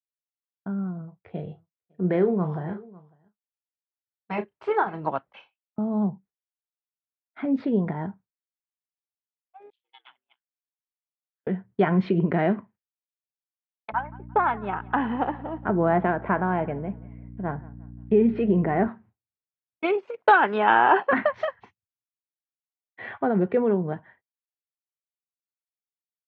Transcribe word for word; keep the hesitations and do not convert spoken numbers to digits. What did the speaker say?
아 오케이. 매운 건가요? 맵진 않은 것 같아. 어. 한식인가요? 한식은 아니야. 예 양식인가요? 양식도 아니야. 아 뭐야 잠깐 다 나와야겠네. 잠깐 일식인가요? 일식도 아니야. 아 나 몇 개 물어본 거야.